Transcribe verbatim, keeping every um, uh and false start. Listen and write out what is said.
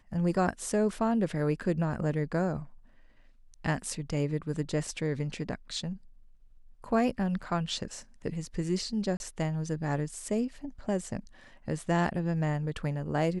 and we got so fond of her we could not let her go," answered David with a gesture of introduction, quite unconscious that his position just then was about as safe and pleasant as that of a man between a lighted